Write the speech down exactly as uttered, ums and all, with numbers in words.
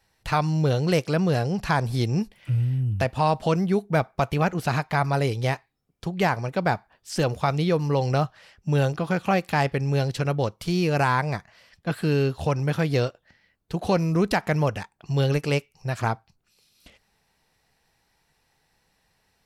ทำเหมืองเหล็กและเหมืองถ่านหินแต่พอพ้นยุคแบบปฏิวัติอุตสาหกรรมอะไรอย่างเงี้ยทุกอย่างมันก็แบบเสื่อมความนิยมลงเนาะเมืองก็ค่อยๆกลายเป็นเมืองชนบทที่ร้างอ่ะก็คือคนไม่ค่อยเยอะทุกคนรู้จักกันหมดอ่ะเมืองเล็กๆนะครับ